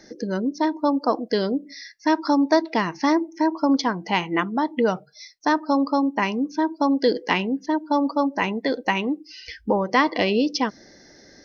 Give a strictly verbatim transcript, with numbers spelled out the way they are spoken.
tướng, pháp không cộng tướng, pháp không tất cả pháp, pháp không chẳng thể nắm bắt được, pháp không không tánh, pháp không tự tánh, pháp không không tánh tự tánh. Bồ Tát ấy chẳng